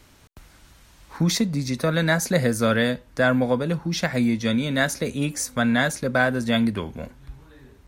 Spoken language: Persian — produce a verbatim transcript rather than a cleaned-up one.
هوش دیجیتال نسل هزاره در مقابل هوش هیجانی نسل ایکس و نسل بعد از جنگ دوم.